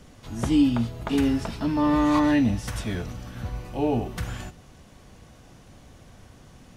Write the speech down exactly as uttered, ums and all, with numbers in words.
Z is a minus two. Oh.